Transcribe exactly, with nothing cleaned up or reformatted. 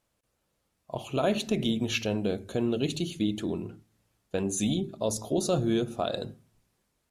Auch leichte Gegenstände können richtig wehtun, wenn sie aus großer Höhe fallen.